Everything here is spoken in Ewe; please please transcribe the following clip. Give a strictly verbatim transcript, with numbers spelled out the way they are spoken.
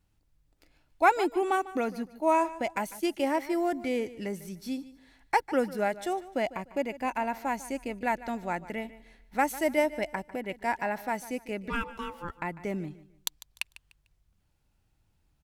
Kwame Nkrumah kplɔ dukɔa ƒe asieke hafi woɖe le zi dzi. Ekplɔ dua tso ƒe akpe ɖeka alafa asieke blaatɔ̃ vɔ adre va se ɖe ƒe akpe ɖeka alafa asieke blaatɔ̃ vɔ ade me.